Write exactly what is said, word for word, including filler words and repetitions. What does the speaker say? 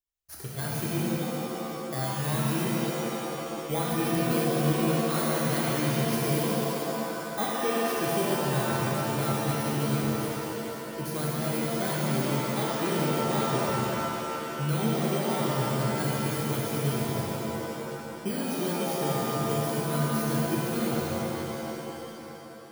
Capacity at one hundred. Wanted to make a new ion batteries instead. Update specific knowledge about technology. It's like having a factory with updated hardware. No other hardware has this flexibility. Here's where the story gets to unexpected turn.